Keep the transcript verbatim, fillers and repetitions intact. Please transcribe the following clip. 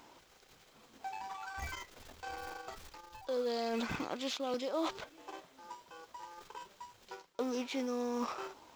And then I'll just load it up. Original